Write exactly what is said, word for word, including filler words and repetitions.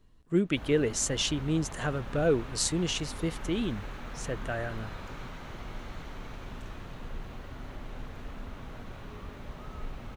Ruby Gillis says she means to have a beau as soon as she's fifteen, said Diana.